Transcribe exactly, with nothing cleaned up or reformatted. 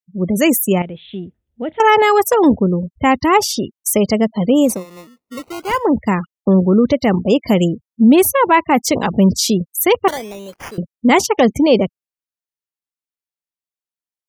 da zai siya da shi. Wata rana wata ungulu ta tashi sai ta ga kare zaune. Da ke damunka? Ungulu ta tambayi kare, me yasa baka cin abinci? Sai karen nan ya ce, na shagaltu ne da